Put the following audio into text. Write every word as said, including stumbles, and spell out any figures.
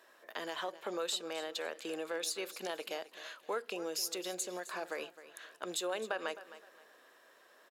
and a health promotion manager at the University of Connecticut, working with students in recovery. I'm joined by my